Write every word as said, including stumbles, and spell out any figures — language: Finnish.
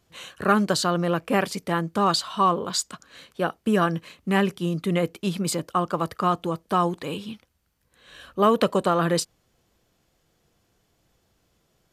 Rantasalmella kärsitään taas hallasta ja pian nälkiintyneet ihmiset alkavat kaatua tauteihin. Lautakotalahdessa